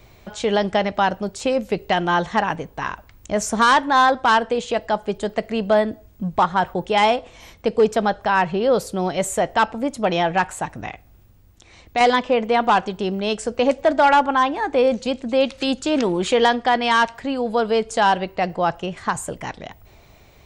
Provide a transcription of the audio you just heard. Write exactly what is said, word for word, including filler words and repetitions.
श्रीलंका ने ਭਾਰਤ ਨੂੰ ਛੇ ਵਿਕਟਾਂ ਨਾਲ ਹਰਾ ਦਿੱਤਾ। ਇਸ ਹਾਰ ਨਾਲ ਭਾਰਤ ਏਸ਼ੀਆ ਕੱਪ ਵਿੱਚੋਂ ਤਕਰੀਬਨ ਬਾਹਰ ਹੋ ਗਿਆ ਹੈ ਤੇ ਕੋਈ ਚਮਤਕਾਰ ਹੀ ਉਸ ਨੂੰ ਇਸ ਕੱਪ ਵਿੱਚ ਬਣਿਆ ਰੱਖ ਸਕਦਾ ਹੈ। ਪਹਿਲਾਂ ਖੇਡਦਿਆਂ ਭਾਰਤੀ ਟੀਮ ਨੇ एक सौ तिहत्तर ਦੌੜਾਂ ਬਣਾਈਆਂ ਤੇ ਜਿੱਤ ਦੇ ਟੀਚੇ ਨੂੰ ਸ਼੍ਰੀਲੰਕਾ ਨੇ ਆਖਰੀ ਓਵਰ ਵਿੱਚ ਚਾਰ ਵਿਕਟਾਂ ਗਵਾ ਕੇ ਹਾਸਲ ਕਰ ਲਿਆ।